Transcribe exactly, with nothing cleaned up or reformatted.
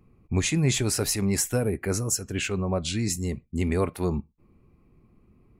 Мужчина еще совсем не старый, казался отрешенным от жизни, не мертвым.